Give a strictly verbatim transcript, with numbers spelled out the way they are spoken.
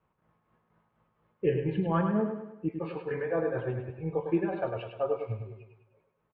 El mismo año hizo su primera de las veinticinco giras a los Estados Unidos.